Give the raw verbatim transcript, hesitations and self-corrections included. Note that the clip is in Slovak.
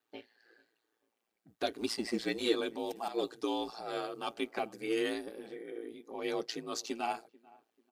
Tak myslím si, že nie, lebo málo kto napríklad vie o jeho činnosti na